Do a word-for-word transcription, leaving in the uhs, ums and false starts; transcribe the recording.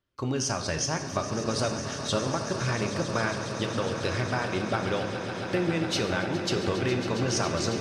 Có mưa rào rải rác và có nơi có dông, gió đông bắc cấp hai đến cấp ba, nhiệt độ từ hai mươi ba đến ba mươi độ. Tây Nguyên chiều nắng, chiều tối và đêm có mưa rào và dông